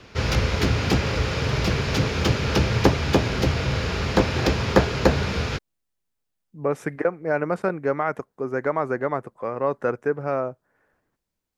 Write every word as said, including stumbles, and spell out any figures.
بس الجم يعني مثلا جامعة الق- زي جامعة زي جامعة القاهرة ترتيبها